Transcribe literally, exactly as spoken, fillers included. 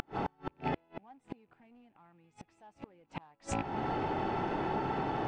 Once the Ukrainian army successfully attacks